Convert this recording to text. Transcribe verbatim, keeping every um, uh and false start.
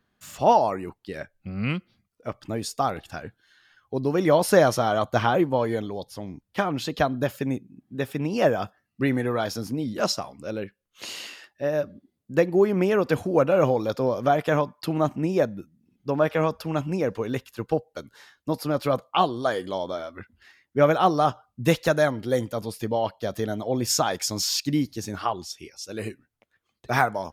far, Jocke. Mm. Öppnar ju starkt här. Och då vill jag säga så här att det här var ju en låt som kanske kan defini- definiera Bring Me The Horizons nya sound. Eller, eh, den går ju mer åt det hårdare hållet och verkar ha tonat ned, de verkar ha tonat ner på elektropoppen. Något som jag tror att alla är glada över. Vi har väl alla dekadent längtat oss tillbaka till en Ollie Sykes som skriker sin hals hes, eller hur? Det här var